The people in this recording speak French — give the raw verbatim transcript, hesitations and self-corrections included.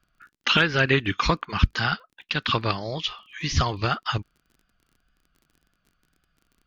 treize allée du Croque Martin, quatre-vingt-onze, huit cent vingt à